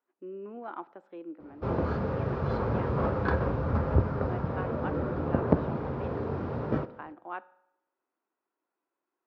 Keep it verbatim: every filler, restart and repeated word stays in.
nur auf das Reden gemünzt. Neutralen Ort, glaube ich, neutralen Ort.